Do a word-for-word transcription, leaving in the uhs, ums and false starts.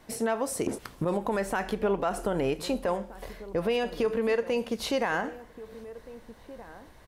ensinar vocês. Vamos começar aqui pelo bastonete. Então, eu venho aqui, eu primeiro tenho que tirar